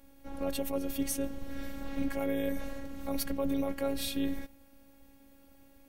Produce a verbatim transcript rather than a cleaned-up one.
la acea fază fixă în care am scăpat din marcaj și